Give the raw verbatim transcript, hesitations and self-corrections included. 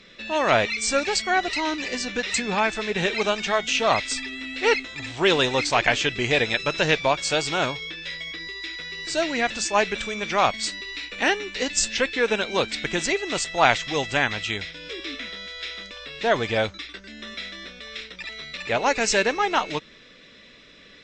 Alright, so this Graviton is a bit too high for me to hit with uncharged shots. It really looks like I should be hitting it, but the hitbox says no. So we have to slide between the drops. And it's trickier than it looks, because even the splash will damage you. There we go. Yeah, like I said, it might not look